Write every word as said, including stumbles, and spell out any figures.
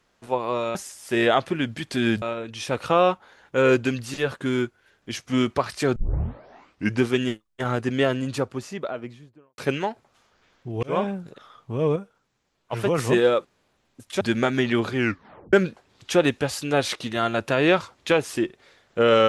voir, euh, c'est un peu le but euh, du chakra, euh, de me dire que je peux partir et devenir un des meilleurs ninjas possibles avec juste de l'entraînement, tu vois? Ouais, ouais, ouais. En Je fait, vois, je vois. c'est euh, tu vois, de m'améliorer. Même, tu vois, les personnages qu'il y a à l'intérieur, tu vois, c'est euh,